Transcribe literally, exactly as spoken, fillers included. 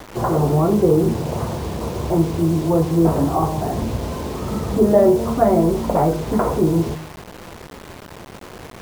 for one day, and he was raised an orphan. He learned French by teaching